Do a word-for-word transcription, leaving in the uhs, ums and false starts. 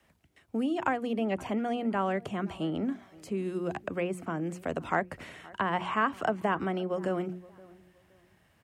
We are leading a ten million dollars campaign to raise funds for the park. Uh, half of that money will go in